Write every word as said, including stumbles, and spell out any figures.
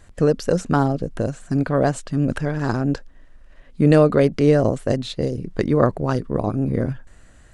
Calypso smiled at this and caressed him with her hand. "You know a great deal," said she, "but you are quite wrong here.